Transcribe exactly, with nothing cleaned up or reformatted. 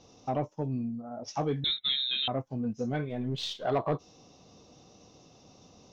اعرفهم اصحابي اعرفهم من زمان، يعني مش علاقات